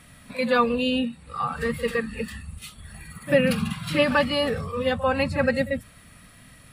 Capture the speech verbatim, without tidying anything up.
के जाऊंगी और ऐसे करके फिर छः बजे या पौने छः बजे फिर